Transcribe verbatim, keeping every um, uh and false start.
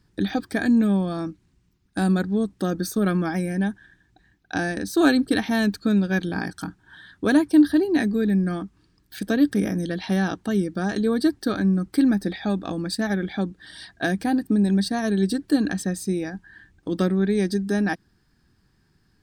الحب كأنه مربوط بصورة معينة، صور يمكن أحياناً تكون غير لائقة، ولكن خليني أقول إنه في طريقي يعني للحياة الطيبة اللي وجدته إنه كلمة الحب أو مشاعر الحب كانت من المشاعر اللي جداً أساسية وضرورية جداً